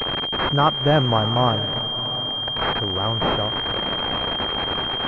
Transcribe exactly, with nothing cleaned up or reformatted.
Not them I mind, the round shot.